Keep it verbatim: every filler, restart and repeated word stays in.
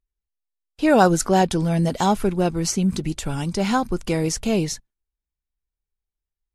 Here I was glad to learn that Alfred Weber seemed to be trying to help with Gary's case.